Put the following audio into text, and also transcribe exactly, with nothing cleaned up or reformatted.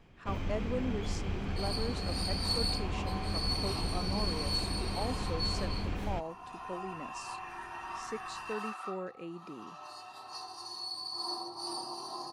How Edwin received letters of exhortation from Pope Honorius, who also sent the Paul to Paulinus. six thirty-four A D